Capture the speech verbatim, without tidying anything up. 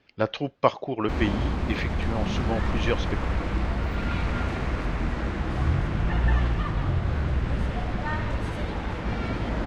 La troupe parcourt le pays, effectuant souvent plusieurs spectacles.